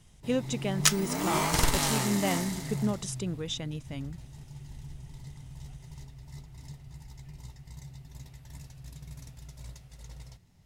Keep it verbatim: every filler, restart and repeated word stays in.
He looked again through his glass, but even then he could not distinguish anything.